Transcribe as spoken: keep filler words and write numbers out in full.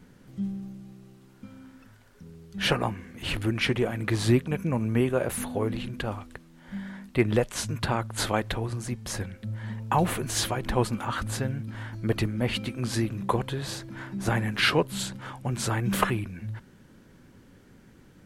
Shalom, ich wünsche dir einen gesegneten und mega erfreulichen Tag. Den letzten Tag zweitausendsiebzehn. Auf ins zweitausendachtzehn mit dem mächtigen Segen Gottes, seinen Schutz und seinen Frieden.